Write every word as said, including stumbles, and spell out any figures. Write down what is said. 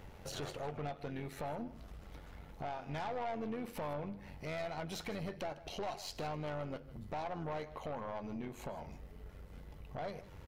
Let's just open up the new phone. Uh, now we're on the new phone, and I'm just going to hit that plus down there in the bottom right corner on the new phone. Right?